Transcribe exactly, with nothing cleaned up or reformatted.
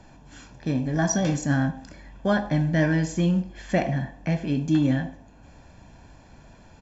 Okay, the last one is uh, what embarrassing fad ah F A D ah